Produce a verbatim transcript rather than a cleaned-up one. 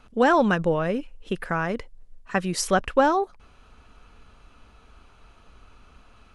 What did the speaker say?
"Well, my boy," he cried, "have you slept well?"